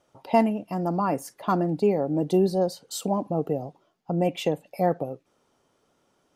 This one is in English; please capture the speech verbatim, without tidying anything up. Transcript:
Penny and the mice commandeer Medusa's swampmobile, a makeshift airboat.